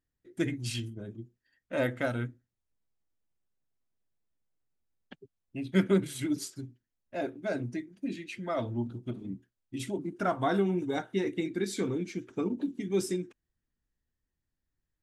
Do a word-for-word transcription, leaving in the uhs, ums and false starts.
Entendi, velho. É, cara, justo. É, velho, tem muita gente maluca por aí. E, tipo, e trabalha num lugar que é, que é impressionante o tanto que você